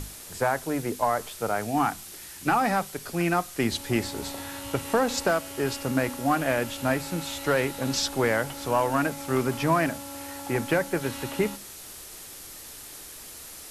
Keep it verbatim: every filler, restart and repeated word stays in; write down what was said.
exactly the arch that I want. Now I have to clean up these pieces. The first step is to make one edge nice and straight and square, so I'll run it through the joiner. The objective is to keep